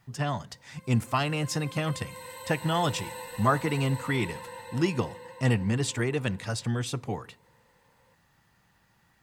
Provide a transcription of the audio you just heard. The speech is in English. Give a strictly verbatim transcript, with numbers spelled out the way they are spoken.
talent in finance and accounting, technology, marketing and creative, legal, and administrative and customer support.